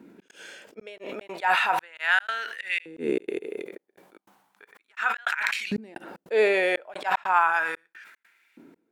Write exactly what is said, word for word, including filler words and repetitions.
Men, men jeg har været... Øh, jeg har været ret kildenær. Øh, og jeg har... Øh,